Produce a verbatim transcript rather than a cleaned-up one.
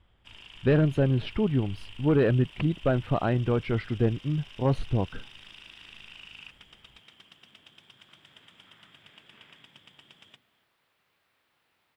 Während seines Studiums wurde er Mitglied beim Verein Deutscher Studenten Rostock.